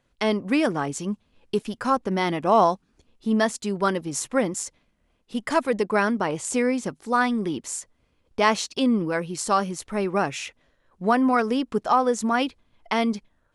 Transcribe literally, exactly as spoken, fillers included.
and realizing, if he caught the man at all, he must do one of his sprints, he covered the ground by a series of flying leaps, dashed in where he saw his prey rush, one more leap with all his might, and,